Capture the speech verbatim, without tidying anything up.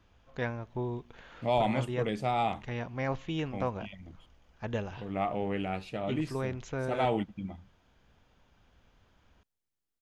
yang aku Oh, pernah vamos lihat por esa. kayak Melvin, tau nggak? Confiemos. Ada lah, O la, o el Asha. Listo. Esa es la influencer. última.